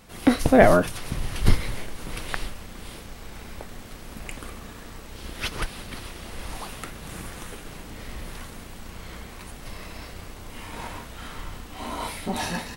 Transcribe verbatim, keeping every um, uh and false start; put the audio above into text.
Whatever.